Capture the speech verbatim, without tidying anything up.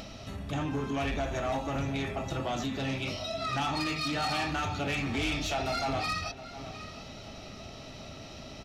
कि हम गुरुद्वारे का घेराव करेंगे, पत्थरबाजी करेंगे, ना हमने किया है, ना करेंगे इंशाअल्लाह ताला।